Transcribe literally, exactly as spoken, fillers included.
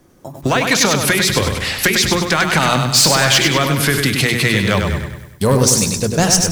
Like us on Facebook, facebook.com slash eleven fifty KKNW. You're listening to the best of